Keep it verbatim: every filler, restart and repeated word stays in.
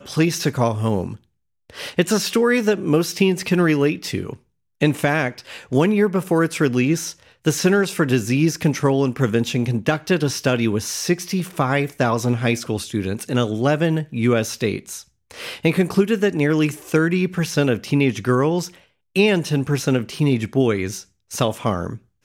place to call home. It's a story that most teens can relate to. In fact, one year before its release, the Centers for Disease Control and Prevention conducted a study with sixty-five thousand high school students in eleven U S states and concluded that nearly thirty percent of teenage girls and ten percent of teenage boys self-harm.